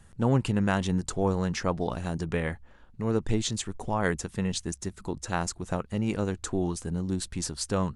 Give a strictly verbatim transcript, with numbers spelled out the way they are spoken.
No one can imagine the toil and trouble I had to bear, nor the patience required to finish this difficult task without any other tools than a loose piece of stone.